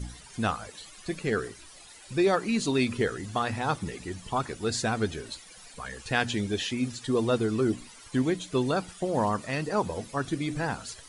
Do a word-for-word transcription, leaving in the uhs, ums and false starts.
Knives to carry. They are easily carried by half-naked, pocketless savages by attaching the sheaths to a leather loop through which the left forearm and elbow are to be passed.